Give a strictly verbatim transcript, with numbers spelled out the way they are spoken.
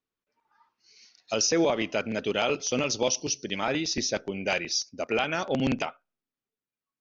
El seu hàbitat natural són els boscos primaris i secundaris de plana o montà.